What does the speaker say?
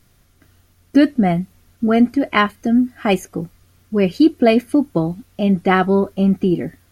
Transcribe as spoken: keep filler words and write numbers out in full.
Goodman went to Afton High School, where he played football and dabbled in theater.